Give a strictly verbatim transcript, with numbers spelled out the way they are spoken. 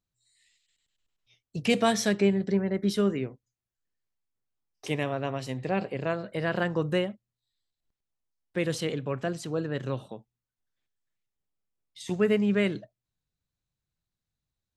¿Y qué pasa que en el primer episodio? Que nada más entrar era, era rango D, pero se, el portal se vuelve rojo. Sube de nivel